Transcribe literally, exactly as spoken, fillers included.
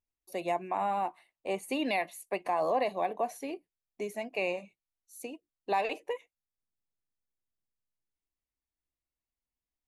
se llama eh, Sinners, Pecadores o algo así. Dicen que sí. ¿La viste?